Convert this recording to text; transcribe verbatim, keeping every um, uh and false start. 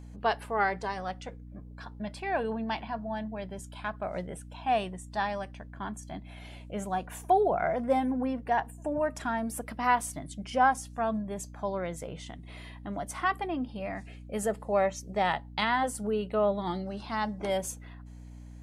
But for our dielectric material, we might have one where this kappa or this K, this dielectric constant, is like four. Then we've got four times the capacitance just from this polarization. And what's happening here is, of course, that as we go along, we have this